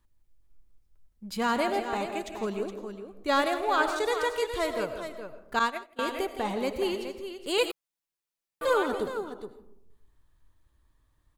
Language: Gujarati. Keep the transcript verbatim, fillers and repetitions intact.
જ્યારે મેં પેકેજ ખોલ્યું ત્યારે હું આશ્ચર્યચકિત થઈ ગયો, કારણ કે તે પહેલેથી જ એક હતું.